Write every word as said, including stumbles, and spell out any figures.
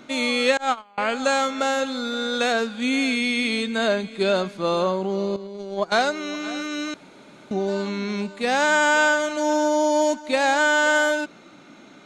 ليعلم الذين كفروا أنهم كانوا كافرين.